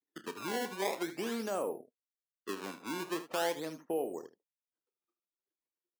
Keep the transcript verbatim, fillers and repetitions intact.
But here's what we do know, is when Jesus called him forward,